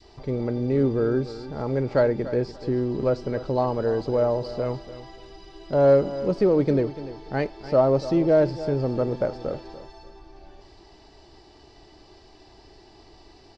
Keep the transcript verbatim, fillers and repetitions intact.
maneuvers. I'm going to try to get this to less than a kilometer as well, so uh, let's see what we can do. Alright, so I will see you guys as soon as I'm done with that stuff.